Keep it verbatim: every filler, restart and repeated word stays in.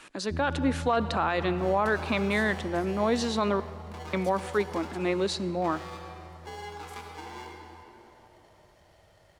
As it got to be flood tide and the water came nearer to them, noises on the road became more frequent and they listened more.